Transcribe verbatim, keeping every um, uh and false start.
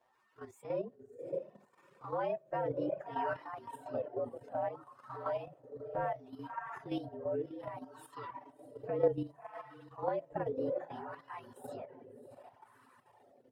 Conseil, on parle créole haïtien. Bonsoir, on parle créole haïtien. Finally, on parle créole haïtien.